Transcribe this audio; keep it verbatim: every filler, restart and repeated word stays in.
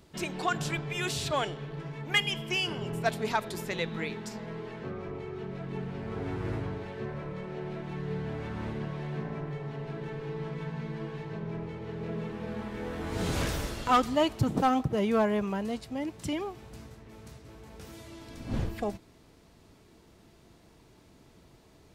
Contribution, many things that we have to celebrate. I would like to thank the U R A management team for